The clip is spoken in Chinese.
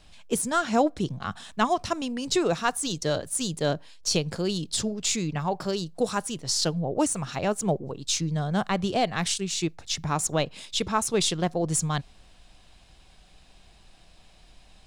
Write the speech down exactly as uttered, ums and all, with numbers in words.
It's not helping 啊。然后他明明就有他自己的自己的钱可以出去，然后可以过他自己的生活，为什么还要这么委屈呢？那 at the end, actually, she she passed away. She passed away. She left all this money.